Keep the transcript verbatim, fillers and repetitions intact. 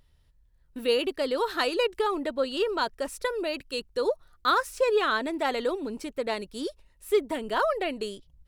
వేడుకలో హైలైట్గా ఉండబోయే మా కస్టమ్ మేడ్ కేక్తో ఆశ్చర్య ఆనందాలలో ముంచెత్తడానికి సిద్ధంగా ఉండండి.